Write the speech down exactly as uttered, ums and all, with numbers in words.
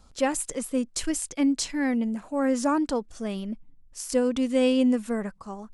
Just as they twist and turn in the horizontal plane, so do they in the vertical.